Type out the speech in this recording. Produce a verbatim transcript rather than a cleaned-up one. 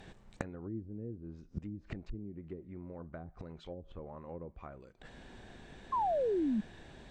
And the reason is, is these continue to get you more backlinks also on autopilot.